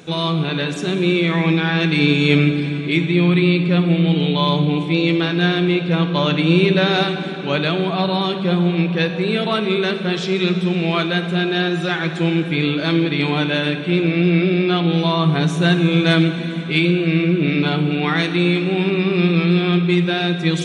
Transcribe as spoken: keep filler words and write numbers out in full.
الله لسميع عليم إذ يريكهم الله في منامك قليلا ولو أراكهم كثيرا لفشلتم ولتنازعتم في الأمر ولكن الله سلم إنه عليم بذات